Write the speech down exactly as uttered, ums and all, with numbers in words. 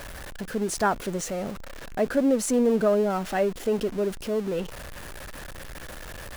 I couldn't stop for this hail. I couldn't have seen them going off. I think it would have killed me.